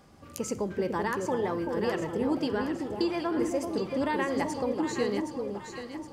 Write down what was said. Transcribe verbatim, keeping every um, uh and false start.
que se completará con la auditoría retributiva y de donde se estructurarán las conclusiones